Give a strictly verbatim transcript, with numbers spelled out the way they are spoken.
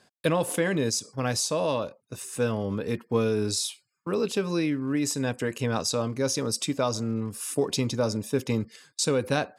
In all fairness, when I saw the film, it was relatively recent after it came out. So I'm guessing it was two thousand fourteen, two thousand fifteen. So at that